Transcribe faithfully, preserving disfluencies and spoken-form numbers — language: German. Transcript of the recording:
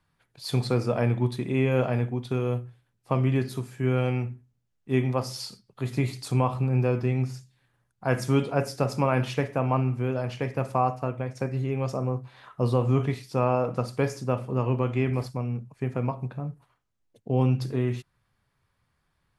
beziehungsweise eine gute Ehe, eine gute Familie zu führen, irgendwas richtig zu machen in der Dings, als wird, als dass man ein schlechter Mann wird, ein schlechter Vater, gleichzeitig irgendwas anderes. Also da wirklich da das Beste da, darüber geben, was man auf jeden Fall machen kann. Und ich